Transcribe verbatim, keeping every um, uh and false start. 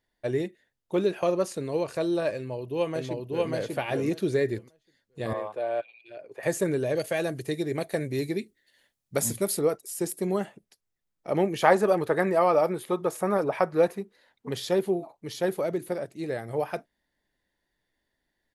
عليه، كل الحوار بس إن هو خلّى الموضوع ماشي ب الموضوع م ماشي ب فعاليته زادت، يعني آه. أنت تحس إن اللعيبة فعلًا بتجري مَكَن بيجري، بس إمم. في نفس الوقت الsystem واحد. عمومًا مش عايز أبقى متجني أوي على أرن سلوت، بس أنا لحد دلوقتي مش شايفه مش شايفه قابل فرقة تقيلة، يعني هو حت